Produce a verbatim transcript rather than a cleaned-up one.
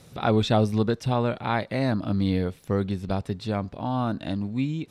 I wish I was a little bit taller. I am Amir. Ferg is about to jump on, and we